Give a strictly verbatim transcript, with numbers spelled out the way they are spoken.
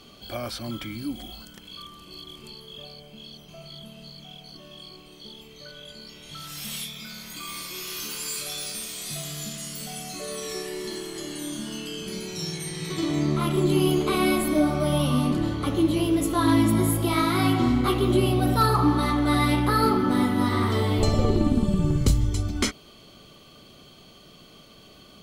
pass on to you. I can dream as the wind, I can dream as far as the sky, I can dream with all my might, all my life.